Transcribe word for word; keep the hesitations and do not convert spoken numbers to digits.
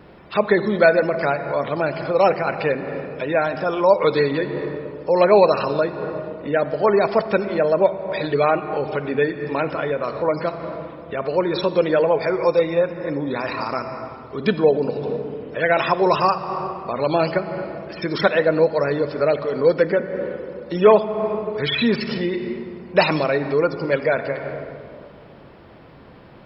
habkay ku yimaadeen markaa baarlamaanka federaalka arkeen ayaa inta loo codeeyay oo laga wada hadlay yaa boqol iyo afartan iyo labo xildhibaan oo fadhiday maalinta ayada kulanka yaa boqol iyo soddon iyo labo waxay u codeeyeen inuu yahay xaaraan oo dib loogu noqdo ayagana xaq u lahaa baarlamaanka sidoo sharciga noo qorayo federaalka oo noo degan iyo heshiiskii dhexmaray dawladda ku meel gaarka